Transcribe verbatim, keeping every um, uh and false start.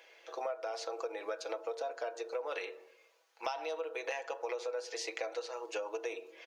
कुमार दासଙ୍କ ନିର୍ବାଚନ ପ୍ରଚାର କାର୍ଯ୍ୟକ୍ରମରେ ମାନ୍ୟବର ବିଧାୟକ ପୋଲସରା ଶ୍ରୀ ଶ୍ରୀକାନ୍ତ ସାହୁ ଯୋଗ ଦେଇ